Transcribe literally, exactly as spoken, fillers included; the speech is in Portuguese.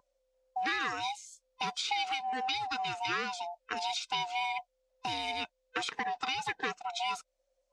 Mas eu tive, no meio da minha viagem, a gente teve, é, acho que foram três ou quatro dias